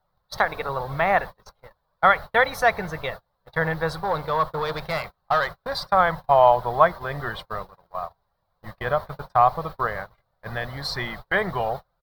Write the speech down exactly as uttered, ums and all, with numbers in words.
I'm starting to get a little mad at this kid. All right, thirty seconds again. I turn invisible and go up the way we came. All right, this time, Paul, the light lingers for a little while. You get up to the top of the branch, and then you see Bingle